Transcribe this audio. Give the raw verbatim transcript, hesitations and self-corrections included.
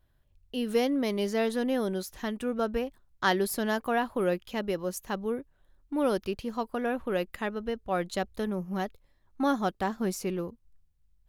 Event মেনেজাৰজনে অনুষ্ঠানটোৰ বাবে আলোচনা কৰা সুৰক্ষা ব্যৱস্থাবোৰ মোৰ অতিথিসকলৰ সুৰক্ষাৰ বাবে পৰ্যাপ্ত নোহোৱাত মই হতাশ হৈছিলোঁ।